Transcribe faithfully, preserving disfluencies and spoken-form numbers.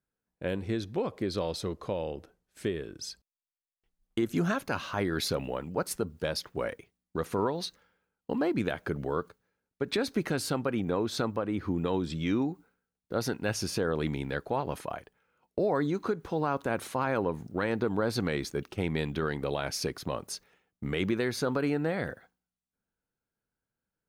And his book is also called Fizz. If you have to hire someone, what's the best way? Referrals? Well, maybe that could work. But just because somebody knows somebody who knows you doesn't necessarily mean they're qualified. Or you could pull out that file of random resumes that came in during the last six months. Maybe there's somebody in there.